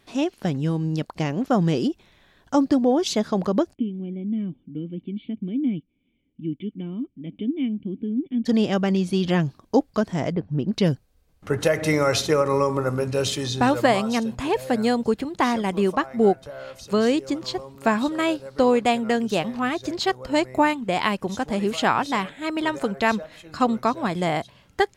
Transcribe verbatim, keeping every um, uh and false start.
thép và nhôm nhập cảng vào Mỹ. Ông tuyên bố sẽ không có bất kỳ ngoại lệ nào đối với chính sách mới này, dù trước đó đã trấn an Thủ tướng Anthony Albanese rằng Úc có thể được miễn trừ. Bảo vệ ngành thép và nhôm của chúng ta là điều bắt buộc với chính sách, và hôm nay tôi đang đơn giản hóa chính sách thuế quan để ai cũng có thể hiểu rõ là hai mươi lăm phần trăm không có ngoại lệ. Tất